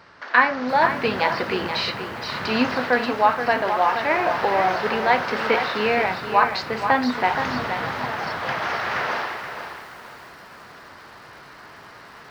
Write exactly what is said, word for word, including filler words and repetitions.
I love being at the beach. Do you prefer to walk by the water, or would you like to sit here and watch the sunset?